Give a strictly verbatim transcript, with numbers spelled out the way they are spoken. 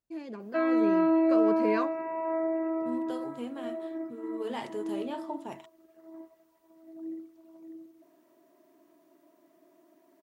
Hay đắn đo gì, cậu có thế không? Ừm, tớ cũng thế mà. Ừm, với lại tớ thấy nhá, không phải